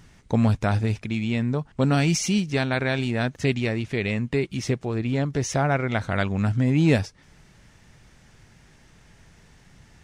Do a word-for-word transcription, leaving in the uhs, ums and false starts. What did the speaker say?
como estás describiendo, bueno, ahí sí ya la realidad sería diferente y se podría empezar a relajar algunas medidas.